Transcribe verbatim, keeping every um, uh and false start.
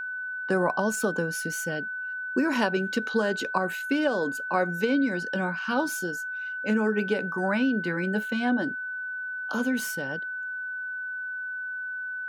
There were also those who said, we are having to pledge our fields, our vineyards, and our houses in order to get grain during the famine. Others said,